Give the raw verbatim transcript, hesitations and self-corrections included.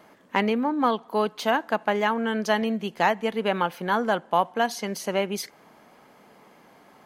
Anem amb el cotxe cap allà on ens han indicat i arribem al final del poble sense haver vist.